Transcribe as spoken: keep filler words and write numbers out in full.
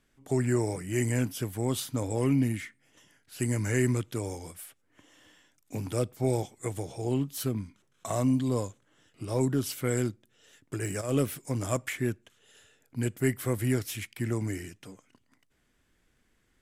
pro Jahr gingen zu Fuß nach Hollnisch, sind im Heimerdorf. Und das war über Holzem, Andler, Laudesfeld, Blejalef und Habschied, nicht weg von vierzig Kilometer.